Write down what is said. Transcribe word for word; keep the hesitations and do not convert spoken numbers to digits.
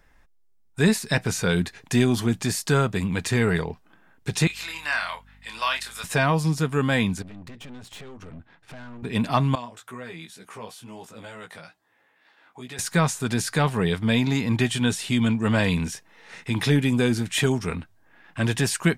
This episode deals with disturbing material, particularly now in light of the thousands of remains of Indigenous children found in unmarked graves across North America. We discuss the discovery of mainly Indigenous human remains, including those of children, and a description